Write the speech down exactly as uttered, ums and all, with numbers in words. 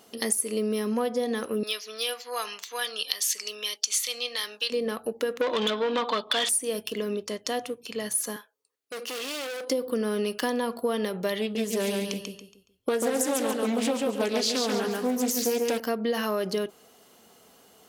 asilimia moja na unyevunyevu wa mvua ni asilimia tisini na mbili na upepo unavuma kwa kasi ya kilomita tatu kila saa. Wiki hii yote kunaonekana kuwa na baridi zaidi. Wazazi wanakumbushwa kuvalisha wanafunzi sweta kabla hawaja